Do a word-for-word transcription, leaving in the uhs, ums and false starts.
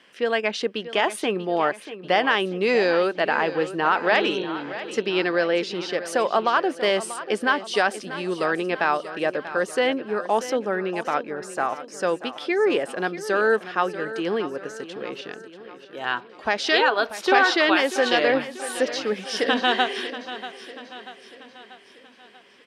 feel like I should be guessing like more. Guessing then more. I knew I that I was not ready, not ready to be in a relationship. So a lot of this so is not just you learning about the other person, you're also learning about yourself. So be curious and observe how you're dealing with the situation. Yeah. Question? Yeah, let's do question, our question is another situation.